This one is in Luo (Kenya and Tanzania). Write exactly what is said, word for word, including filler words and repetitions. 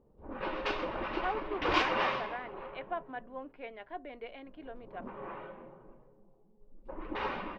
Kautugo mar Kasarani e pap maduong' Kenya ka bende en kilomita